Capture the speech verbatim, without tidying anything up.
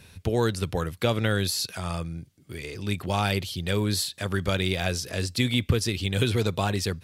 boards, the board of governors, um, league-wide. He knows everybody. As as Doogie puts it, he knows where the bodies are